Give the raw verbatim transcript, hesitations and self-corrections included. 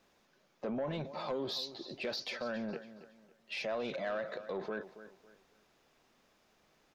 The Morning Post just turned Shelley Eric over